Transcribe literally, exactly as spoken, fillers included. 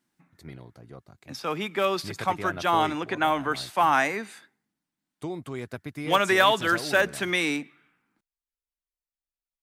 minulta jotakin. And so he goes to comfort John, and look at now in verse five. One of the elders said to me,